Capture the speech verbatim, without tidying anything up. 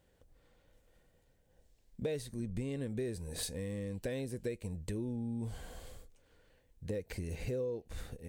basically being in business and things that they can do that could help